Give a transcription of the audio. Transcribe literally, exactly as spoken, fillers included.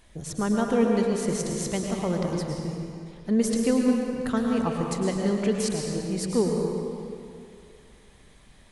Thus my mother and little sister spent the holidays with me, and Mister Gilman kindly offered to let Mildred study at his school.